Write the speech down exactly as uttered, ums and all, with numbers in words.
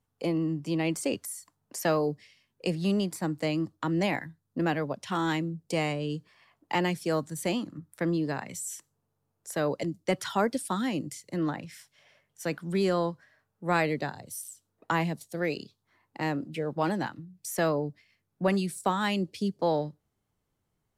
in the United States. So if you need something, I'm there, no matter what time, day, and I feel the same from you guys. So, and that's hard to find in life. It's like real ride or dies. I have three. Um, you're one of them. So when you find people